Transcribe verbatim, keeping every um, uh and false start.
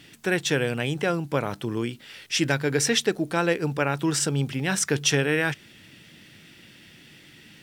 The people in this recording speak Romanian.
trecere înaintea împăratului și dacă găsește cu cale împăratul să-mi împlinească cererea